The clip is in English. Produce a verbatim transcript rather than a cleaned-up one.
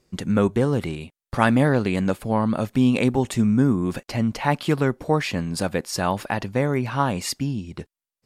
mobility, primarily in the form of being able to move tentacular portions of itself at very high speed.